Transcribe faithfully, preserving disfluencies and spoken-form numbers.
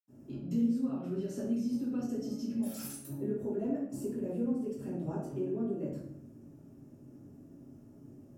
Dérisoire, je veux dire, ça n'existe pas statistiquement. Et le problème, c'est que la violence d'extrême droite est loin de l'être.